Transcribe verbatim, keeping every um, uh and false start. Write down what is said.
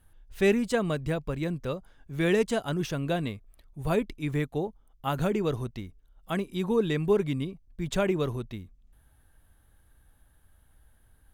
फेरीच्या मध्यापर्यंत वेळेच्या अनुषंगाने व्हाईट इव्हेको आघाडीवर होती आणि इगो लेम्बोर्गिनी पिछाडीवर होती.